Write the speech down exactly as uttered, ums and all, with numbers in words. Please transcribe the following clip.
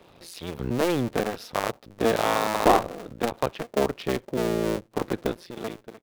pasiv, neinteresat de a, de a face orice cu proprietățile intelectuale.